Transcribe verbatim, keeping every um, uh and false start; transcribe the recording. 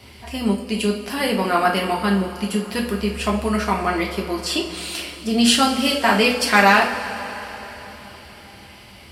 মুক্তিযোদ্ধা এবং আমাদের মহান মুক্তিযুদ্ধের প্রতি সম্পূর্ণ সম্মান রেখে বলছি যে নিঃসন্দেহে তাদের ছাড়া